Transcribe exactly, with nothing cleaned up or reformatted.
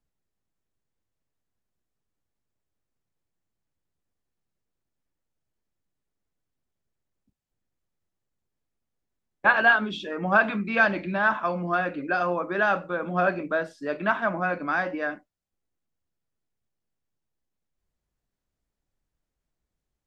لا لا، مش مهاجم دي يعني جناح او مهاجم، لا هو بيلعب مهاجم بس، يا جناح يا مهاجم عادي يعني.